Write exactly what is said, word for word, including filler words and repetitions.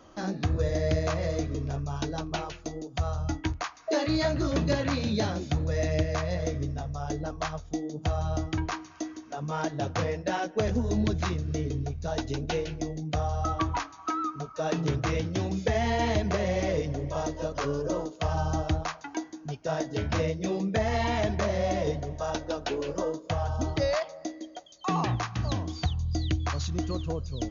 we na mala mafuha gari yangu gari yangu we na mala mafuha na mala kwenda kwe humu mjini nikajenge nyumba nikajenge nyumbembe nyumba za ghorofa nikajenge nyumbembe nyumba za ghorofa. Oh, oh. Wasinito toto.